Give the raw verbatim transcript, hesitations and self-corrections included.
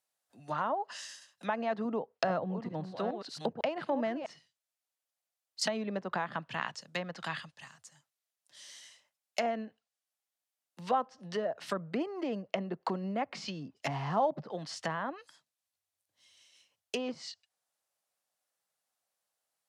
Wauw. Het maakt niet uit hoe de uh, ontmoeting ontstond. Op enig moment zijn jullie met elkaar gaan praten. Ben je met elkaar gaan praten. En wat de verbinding en de connectie helpt ontstaan, is